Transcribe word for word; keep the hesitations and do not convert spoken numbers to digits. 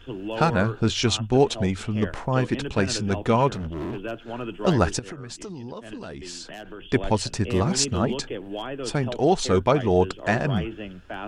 Hannah has just bought me from the private place in the garden wall a letter from Mister Lovelace, deposited last night, signed also by Lord M.